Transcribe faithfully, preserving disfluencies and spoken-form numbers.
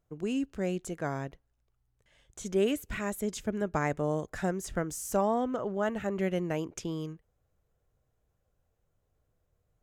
We pray to God. Today's passage from the Bible comes from Psalm one hundred nineteen.